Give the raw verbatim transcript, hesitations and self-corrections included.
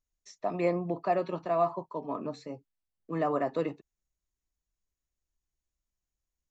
también buscar otros trabajos como, no sé, un laboratorio